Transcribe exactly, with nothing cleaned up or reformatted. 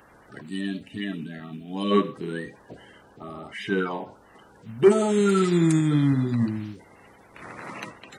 Again, cam down, load the uh, shell. Boom!